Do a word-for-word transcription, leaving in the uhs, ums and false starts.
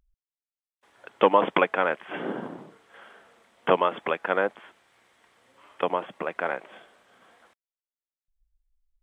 Tomas Plekanec. Tomas Plekanec. Tomas Plekanec.